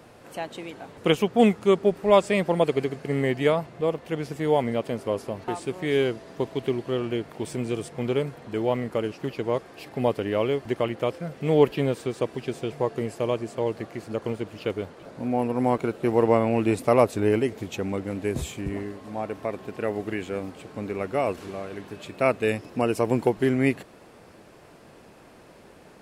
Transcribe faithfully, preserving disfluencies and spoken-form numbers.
civilă. Presupun că populația e informată cât de cât prin media, dar trebuie să fie oameni atenți la asta. Trebuie să fie făcute lucrările cu simț de răspundere, de oameni care știu ceva și cu materiale de calitate. Nu oricine să se apuce să-și facă instalații sau alte chestii dacă nu se pricepe. În mod normal, cred că e vorba mai mult de instalațiile electrice, mă gândesc, și mare parte trebuie avut grijă, începând de la gaz, la electricitate, mai ales având copil mic.